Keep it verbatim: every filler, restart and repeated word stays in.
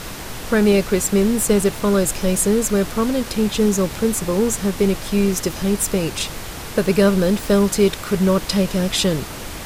Premier Chris Minns says it follows cases where prominent teachers or principals have been accused of hate speech, but the government felt it could not take action.